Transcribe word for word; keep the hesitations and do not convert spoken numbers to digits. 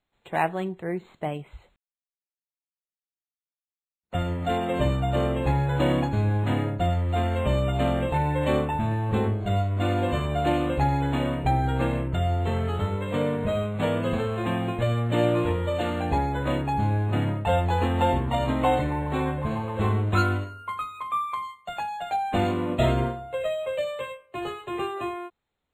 traveling through space.